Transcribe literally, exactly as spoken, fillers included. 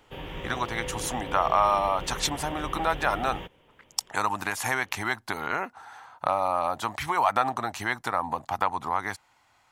이런 거 되게 좋습니다. 아, 작심삼일로 끝나지 않는 여러분들의 새해 계획들, 아, 좀 피부에 와닿는 그런 계획들을 한번 받아보도록 하겠습니다.